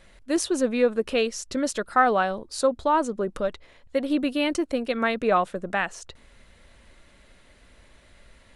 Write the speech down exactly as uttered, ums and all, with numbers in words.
This was a view of the case, to Mister Carlyle, so plausibly put that he began to think it might be all for the best.